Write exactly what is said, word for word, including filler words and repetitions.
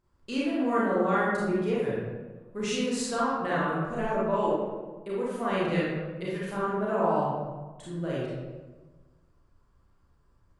Even were an alarm to be given, were she to stop now and put out a boat, it would find him, if it found him at all, too late.